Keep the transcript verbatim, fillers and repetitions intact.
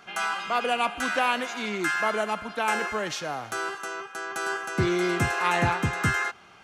Babylon I put on the heat, Babylon I put on the pressure. Team higher.